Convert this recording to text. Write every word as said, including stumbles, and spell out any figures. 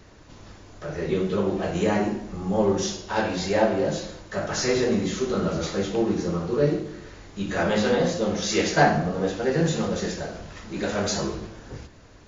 Perquè jo em trobo a diari molts avis i àvies que passegen i disfruten dels espais públics de Martorell i que, a més a més, s'hi estan, no només passegen, sinó que s'hi estan, i que fan salut.